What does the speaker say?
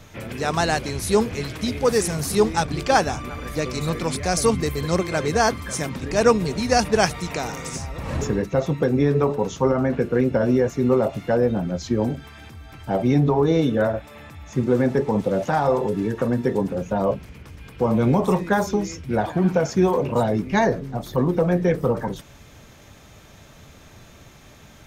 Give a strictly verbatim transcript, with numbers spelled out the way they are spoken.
Llama la atención el tipo de sanción aplicada, ya que en otros casos de menor gravedad se aplicaron medidas drásticas. Se le está suspendiendo por solamente treinta días siendo la fiscal de la Nación, habiendo ella simplemente contratado o directamente contratado, cuando en otros casos la Junta ha sido radical, absolutamente desproporcionada.